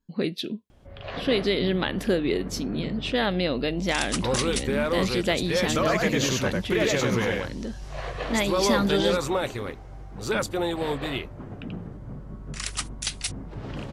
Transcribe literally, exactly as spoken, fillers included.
会煮，所以这也是蛮特别的经验。虽然没有跟家人团圆，但是在异乡跟朋友团聚也是很好玩的。那以上就是。